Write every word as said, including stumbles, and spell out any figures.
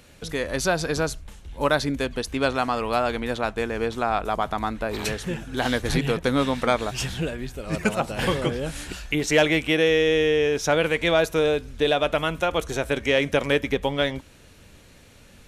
Es que esas, esas horas intempestivas de la madrugada que miras la tele, ves la, la batamanta y ves, la necesito, tengo que comprarla. Yo no la he visto, la batamanta. ¿eh? Y si alguien quiere saber de qué va esto de, de la batamanta, pues que se acerque a internet y que ponga en